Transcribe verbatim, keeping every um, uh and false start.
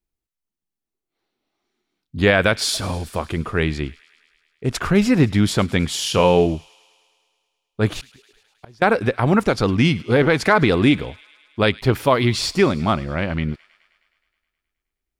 Yeah, that's so fucking crazy. It's crazy to do something so... Like, is that a, I wonder if that's illegal. It's got to be illegal. Like, to fuck... You're stealing money, right? I mean...